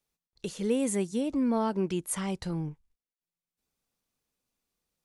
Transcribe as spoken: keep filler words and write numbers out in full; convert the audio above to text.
Ich lese jeden Morgen die Zeitung.